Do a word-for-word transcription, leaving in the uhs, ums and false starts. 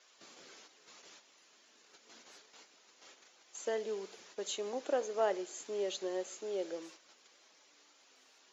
салют почему прозвали снежная снегом